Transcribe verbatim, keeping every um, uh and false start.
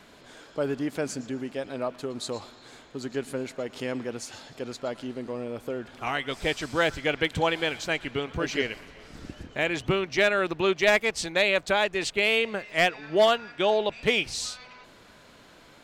by the defense and Doobie getting it up to him. So it was a good finish by Cam, get us get us back even going into the third. All right, go catch your breath. You got a big twenty minutes. Thank you, Boone. Appreciate it. That is Boone Jenner of the Blue Jackets, and they have tied this game at one goal apiece.